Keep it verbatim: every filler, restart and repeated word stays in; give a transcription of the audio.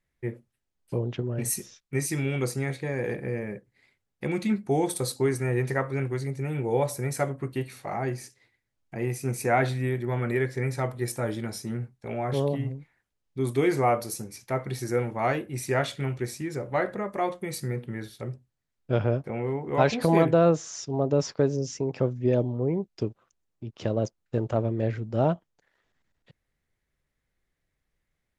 Bom Nesse, demais. nesse mundo, assim, acho que é, é, é muito imposto as coisas, né? A gente acaba fazendo coisas que a gente nem gosta, nem sabe por que que faz. Aí, assim, você age de, de uma maneira que você nem sabe por que você está agindo assim. Então, eu acho que Uhum. dos dois lados, assim, se tá precisando, vai. E se acha que não precisa, vai para para autoconhecimento mesmo, sabe? Aham. Então, eu, eu Acho que uma aconselho. das, uma das coisas assim que eu via muito e que ela tentava me ajudar